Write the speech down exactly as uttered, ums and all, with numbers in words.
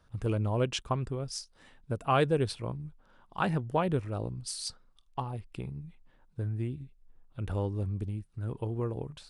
until a knowledge come to us that either is wrong, I have wider realms, I king, than thee, and hold them beneath no overlords.